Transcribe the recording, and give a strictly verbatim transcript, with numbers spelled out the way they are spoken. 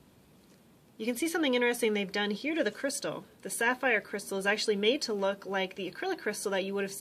You can see something interesting they've done here to the crystal. The sapphire crystal is actually made to look like the acrylic crystal that you would have